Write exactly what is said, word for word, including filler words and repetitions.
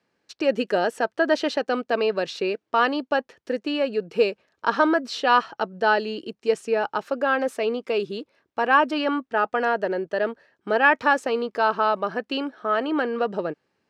अष्टष्टत्यधिक सप्तदशशतं तमे वर्षे पानीपत् तृतीययुद्धे अहमद् शाह् अब्दाली इत्यस्य अऴगाणसैनिकैः पराजयं प्रापणादनन्तरं मराठासैनिकाः महतीं हानिमन्वभवन्।